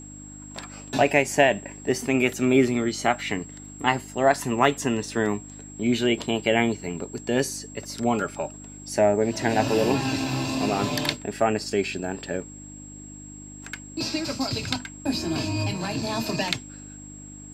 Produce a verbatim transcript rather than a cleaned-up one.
Like I said, this thing gets amazing reception. I have fluorescent lights in this room. Usually you can't get anything, but with this, it's wonderful. So let me turn it up a little. Hold on. I found a station then too. You're clear to partly personal, and right now for back.